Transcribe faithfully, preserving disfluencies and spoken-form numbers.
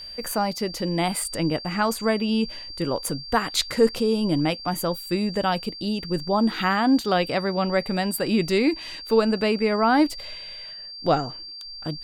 Excited to nest and get the house ready, do lots of batch cooking and make myself food that I could eat with one hand, like everyone recommends that you do for when the baby arrived. Well, I